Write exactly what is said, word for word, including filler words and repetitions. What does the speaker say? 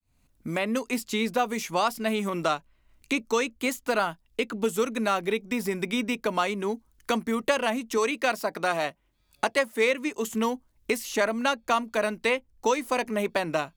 ਮੈਨੂੰ ਇਸ ਚੀਜ਼ ਦਾ ਵਿਸ਼ਵਾਸ ਨਹੀਂ ਹੁੰਦਾ ਕਿ ਕੋਈ ਕਿਸ ਤਰ੍ਹਾਂ ਇੱਕ ਬਜ਼ੁਰਗ ਨਾਗਰਿਕ ਦੀ ਜ਼ਿੰਦਗੀ ਦੀ ਕਮਾਈ ਨੂੰ ਕੰਪਿਊਟਰ ਰਾਹੀਂ ਚੋਰੀ ਕਰ ਸਕਦਾ ਹੈ ਅਤੇ ਫਿਰ ਵੀ ਉਸ ਨੂੰ ਇਸ ਸ਼ਰਮਨਾਕ ਕੰਮ ਕਰਨ 'ਤੇ ਕੋਈ ਫ਼ਰਕ ਨਹੀਂ ਪੈਂਦਾ।